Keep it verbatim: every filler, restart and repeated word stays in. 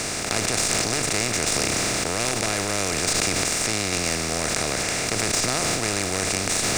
I just live dangerously, row by row, just keep feeding in more color. If it's not really working,